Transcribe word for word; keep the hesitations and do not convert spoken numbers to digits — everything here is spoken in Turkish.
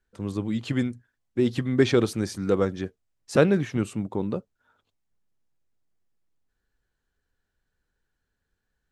hayatımızda bu iki bin ve iki bin beş arası nesilde bence. Sen ne düşünüyorsun bu konuda?